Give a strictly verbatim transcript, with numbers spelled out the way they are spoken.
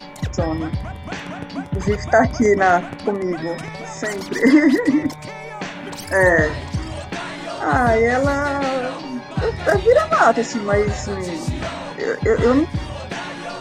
Zona. Inclusive tá aqui na, comigo, sempre. É. Ah, ela... É vira-lata, assim, mas assim, eu, eu, eu não...